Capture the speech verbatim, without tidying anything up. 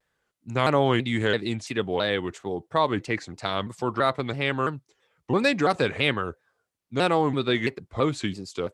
not only do you have N C double A, which will probably take some time before dropping the hammer, but when they drop that hammer, not only will they get the postseason stuff,